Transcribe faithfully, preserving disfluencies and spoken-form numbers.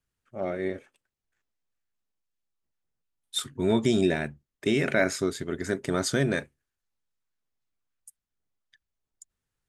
A ver, supongo que Inglaterra, socio, porque es el que más suena.